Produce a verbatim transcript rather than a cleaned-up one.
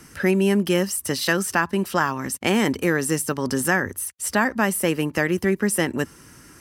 premium gifts to show-stopping flowers, and irresistible desserts. Start by saving thirty-three percent with